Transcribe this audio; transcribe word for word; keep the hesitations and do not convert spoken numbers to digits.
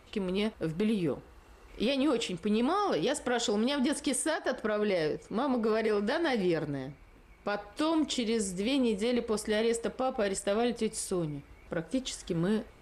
мне в белье. Я не очень понимала. Я спрашивала, меня в детский сад отправляют? Мама говорила, да, наверное. Потом, через две недели после ареста папы, арестовали тетю Соню. Практически мы